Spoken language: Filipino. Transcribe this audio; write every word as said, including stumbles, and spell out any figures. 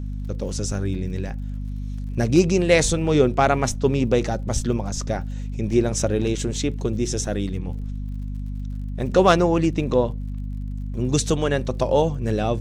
totoo sa sarili nila. Nagiging lesson mo yon para mas tumibay ka at mas lumakas ka. Hindi lang sa relationship, kundi sa sarili mo. And kawan, uulitin ko, kung gusto mo ng totoo na love,